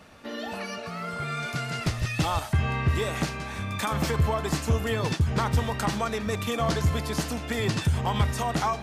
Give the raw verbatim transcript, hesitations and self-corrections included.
Uh, yeah. Can't fake what is too real. Not too much money making all these bitches stupid. On my third album